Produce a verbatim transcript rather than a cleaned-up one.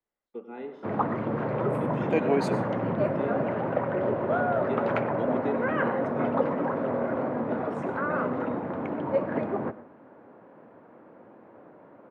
Bereich der Größe.